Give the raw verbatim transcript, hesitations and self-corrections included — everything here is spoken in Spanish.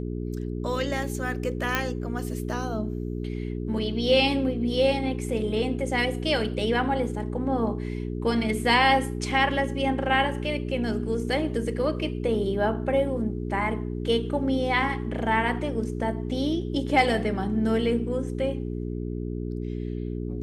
Hola, Suar, ¿qué tal? ¿Cómo has estado? Muy bien, muy bien, excelente. ¿Sabes qué? Hoy te iba a molestar como con esas charlas bien raras que, que nos gustan. Entonces como que te iba a preguntar qué comida rara te gusta a ti y que a los demás no les guste.